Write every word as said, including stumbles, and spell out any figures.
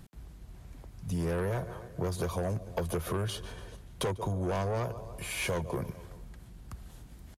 The area was the home of the first Tokugawa shogun.